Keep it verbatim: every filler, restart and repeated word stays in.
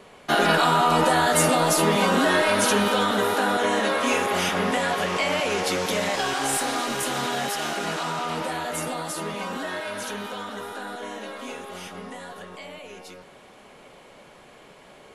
All that's lost remains from the fountain of youth, never age again. Sometimes all that's lost remains from the fountain of youth, never age again.